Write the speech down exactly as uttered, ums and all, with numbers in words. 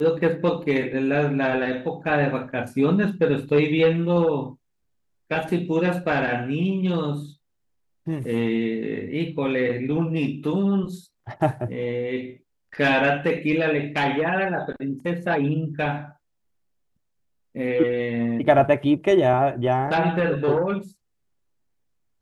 Creo que es porque es la, la, la época de vacaciones, pero estoy viendo casi puras para niños. Mm. Eh, híjole, Looney Tunes, eh, Karate Kid, la de Callada, la princesa Inca, Y eh, Karate Kid que ya, ya, Thunderbolts.